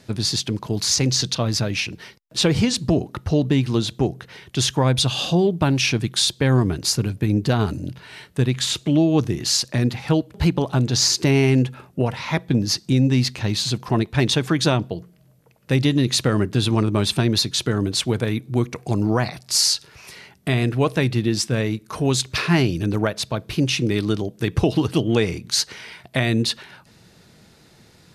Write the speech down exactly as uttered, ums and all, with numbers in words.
of a system called sensitization. So his book, Paul Beagler's book, describes a whole bunch of experiments that have been done that explore this and help people understand what happens in these cases of chronic pain. So, for example, they did an experiment. This is one of the most famous experiments where they worked on rats. And what they did is they caused pain in the rats by pinching their little, their poor little legs. And